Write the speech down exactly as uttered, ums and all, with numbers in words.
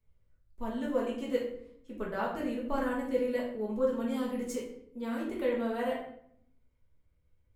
பல்லு வலிக்குது. இப்ப டாக்டர் இருப்பாரான்னு தெரியல. ஒன்பது மணி ஆகிடுச்சு. ஞாயிற்றுக்கிழமை வேற.